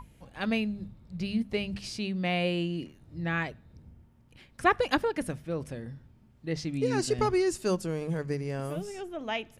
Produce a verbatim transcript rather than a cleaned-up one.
I mean, do you think she may not? Because I think I feel like it's a filter that she be yeah, using. Yeah, she probably is filtering her videos. So it was the lights